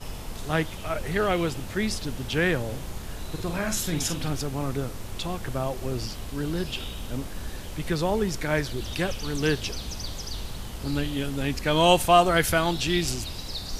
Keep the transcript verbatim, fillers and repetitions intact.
Like, uh, here I was the priest of the jail, but the last thing sometimes I wanted to talk about was religion. And because all these guys would get religion. And they, you know, they'd come, oh, Father, I found Jesus.